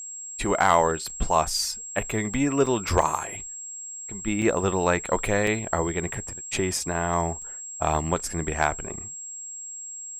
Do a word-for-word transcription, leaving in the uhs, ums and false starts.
two hours plus, it can be a little dry. It can be a little like, okay, are we going to cut to the chase now? Um, what's going to be happening?